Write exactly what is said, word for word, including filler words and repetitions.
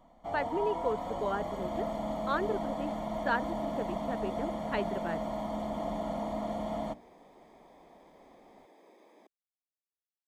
Padmini course coordinator, Andhra Pradesh సార్వత్రిక విద్యాపీఠం, హైదరాబాద్.